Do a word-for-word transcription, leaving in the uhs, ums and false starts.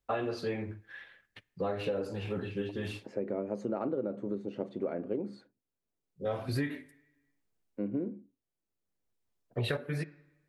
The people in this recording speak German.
Nein, deswegen sage ich ja, ist nicht wirklich wichtig. Ist ja egal. Hast du eine andere Naturwissenschaft, die du einbringst? Ja, Physik. Mhm. Ich habe Physik